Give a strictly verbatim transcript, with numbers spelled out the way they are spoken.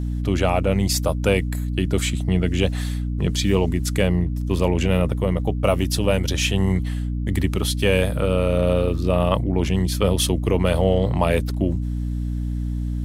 to žádaný statek, chtějí to všichni, takže mně přijde logické mít to založené na takovém jako pravicovém řešení, kdy prostě e, za uložení svého soukromého majetku